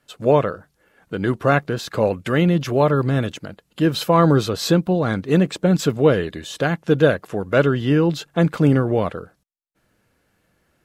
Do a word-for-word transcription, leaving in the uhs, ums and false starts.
Water. The new practice, called drainage water management, gives farmers a simple and inexpensive way to stack the deck for better yields and cleaner water.